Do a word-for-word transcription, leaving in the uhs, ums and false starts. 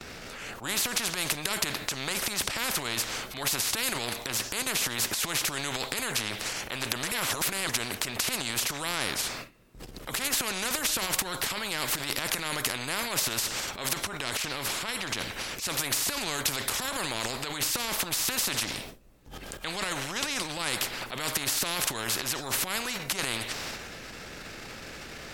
Research is being conducted to make these pathways more sustainable as industries switch to renewable energy and the demand for nitrogen continues to rise. Okay, so another software coming out for the economic analysis of the production of hydrogen, something similar to the carbon model that we saw from Syzygy. And what I really like about these softwares is that we're finally getting